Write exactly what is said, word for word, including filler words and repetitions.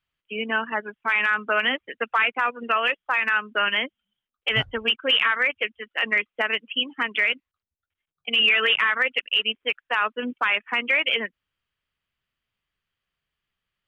do you know has a sign-on bonus. It's a five thousand dollars sign-on bonus, and it's a weekly average of just under seventeen hundred dollars and a yearly average of eighty-six thousand five hundred dollars, and it's